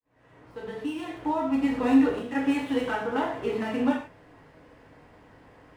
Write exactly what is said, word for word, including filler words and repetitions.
So the serial port which is going to interface to the controller is nothing but